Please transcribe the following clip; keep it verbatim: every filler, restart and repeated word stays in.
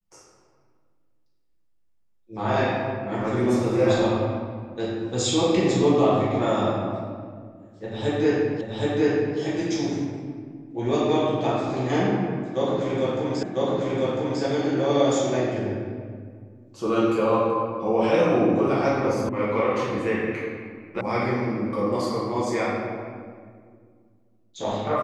معاك معاك في فدي النقطة دي مستدامة. بصراحة. بس بس واتكنز برضه على فكرة، بحب بحب بحب تشوفه. والواد برضه بتاع توتنهام، اللي هو كان في ليفربول من زمان اللي هو كان في ليفربول من زمان اللي هو سولانكي ده. سولانكي اه، هو حلو وكل حاجة بس ما يقارنش بذاك. لا، مهاجم قناص قناص يعني. صح.